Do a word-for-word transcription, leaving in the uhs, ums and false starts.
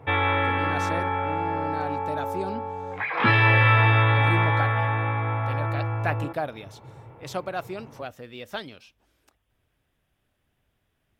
que viene a ser una alteración del ritmo cardíaco, tener taquicardias. Esa operación fue hace diez años.